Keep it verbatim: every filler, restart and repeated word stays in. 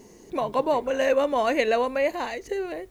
หมอก็บอกมาเลยว่าหมอเห็นแล้วว่าไม่หายใช่ไหม